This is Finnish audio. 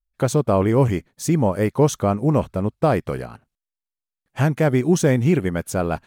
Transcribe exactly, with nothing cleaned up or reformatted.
Vaikka sota oli ohi, Simo ei koskaan unohtanut taitojaan. Hän kävi usein hirvimetsällä,